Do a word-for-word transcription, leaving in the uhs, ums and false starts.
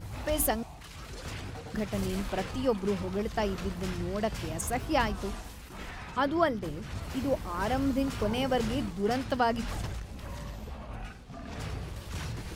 ಕಪ್ಪೆ ಸಂಘಟನೆಯನ್ನು ಪ್ರತಿಯೊಬ್ರು ಹೊಗಳ್ತಾ ಇದ್ದಿದ್ದನ್ನ ನೋಡಕ್ಕೆ ಅಸಹ್ಯ ಆಯ್ತು. ಅದು ಅಲ್ಲದೆ ಇದು ಆರಂಭದಿಂದ ಕೊನೆಯವರೆಗೆ ದುರಂತವಾಗಿತ್ತು.